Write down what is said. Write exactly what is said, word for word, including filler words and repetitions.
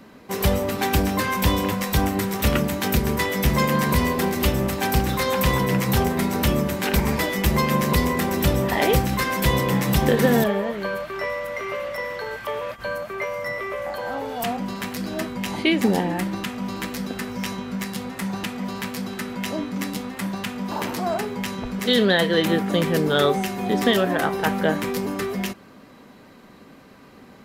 She's mad. She's mad because they just cleaned her nose. She's playing with her alpaca.